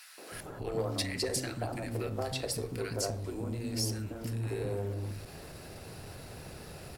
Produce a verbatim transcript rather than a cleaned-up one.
Ceea ce înseamnă că ne aflăm în aceste operațiuni sunt